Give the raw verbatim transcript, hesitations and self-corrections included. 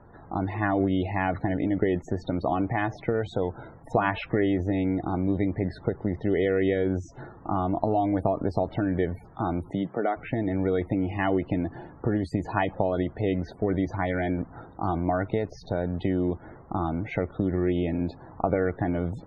um, how we have kind of integrated systems on pasture, so flash grazing, um, moving pigs quickly through areas, um, along with all this alternative um, feed production, and really thinking how we can produce these high-quality pigs for these higher-end um, markets to do um, charcuterie and other kind of